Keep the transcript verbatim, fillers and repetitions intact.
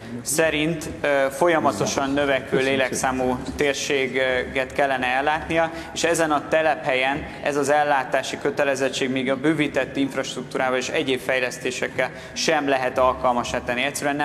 szerint folyamatosan növekvő lélekszámú térséget kellene ellátnia, és ezen a telephelyen ez az ellátási kötelezettség még a bővített infrastruktúrával és egyéb fejlesztésekkel sem lehet alkalmassá tenni. Egyszerűen nem